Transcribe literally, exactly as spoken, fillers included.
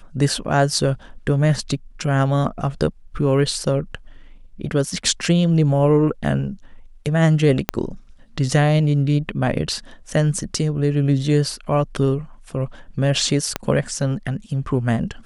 This was a domestic drama of the purest sort. It was extremely moral and evangelical, designed indeed by its sensitively religious author for Mercy's correction and improvement.